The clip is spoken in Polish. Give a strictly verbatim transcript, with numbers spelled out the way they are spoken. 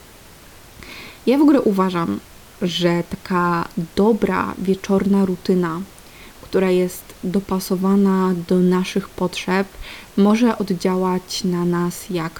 Ja w ogóle uważam, że taka dobra wieczorna rutyna, która jest dopasowana do naszych potrzeb, może oddziałać na nas jak